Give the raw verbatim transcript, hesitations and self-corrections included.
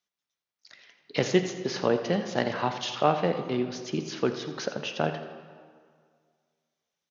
Er sitzt bis heute seine Haftstrafe in der Justizvollzugsanstalt